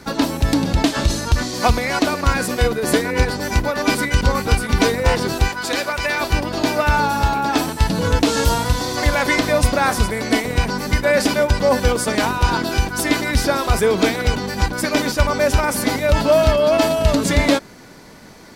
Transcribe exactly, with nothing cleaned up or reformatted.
Aumenta mais o meu desejo. Quando nos encontro, te vejo. Chego até a flutuar. Me leve em teus braços, neném. Me deixe meu corpo eu sonhar. Se me chamas eu venho. Se não me chama mesmo assim eu vou. Te